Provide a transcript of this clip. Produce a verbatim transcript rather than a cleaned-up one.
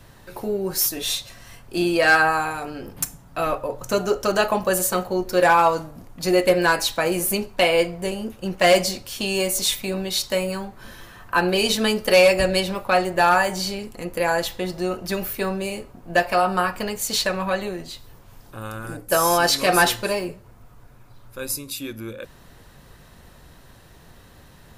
cursos e a, a, todo, toda a composição cultural de determinados países impedem, impede que esses filmes tenham a mesma entrega, a mesma qualidade, entre aspas, do, de um filme daquela máquina que se chama Hollywood. Ah, então sim, acho que nossa, é mais por aí. Faz sentido.